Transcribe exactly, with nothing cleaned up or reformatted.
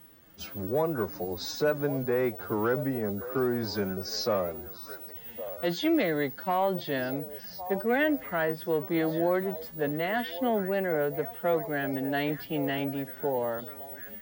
This wonderful seven-day Caribbean cruise in the sun. As you may recall, Jim, the grand prize will be awarded to the national winner of the program in nineteen ninety-four.